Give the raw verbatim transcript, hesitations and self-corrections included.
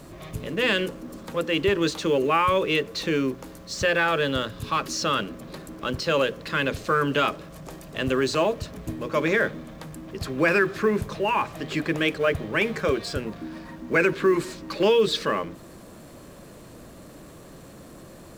And then what they did was to allow it to set out in a hot sun until it kind of firmed up. And the result, look over here. It's weatherproof cloth that you can make like raincoats and weatherproof clothes from.